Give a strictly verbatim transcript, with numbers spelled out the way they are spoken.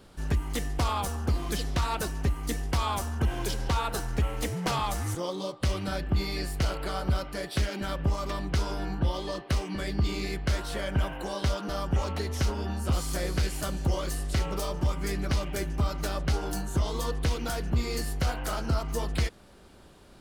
Золото на дні стакана тече набором дум. Молото в мені пече, навколо наводить шум. Засейви сам кості, бробо він робить бадабум. Золото на дні стакана поки